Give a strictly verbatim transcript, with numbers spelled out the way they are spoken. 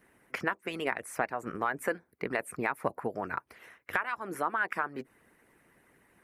Knapp weniger als zweitausendneunzehn, dem letzten Jahr vor Corona. Gerade auch im Sommer kamen die